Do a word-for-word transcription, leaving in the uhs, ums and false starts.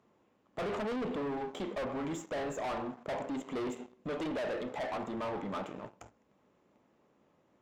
But they continue to keep a bullish stance on properties plays, noting that the impact on demand will be marginal.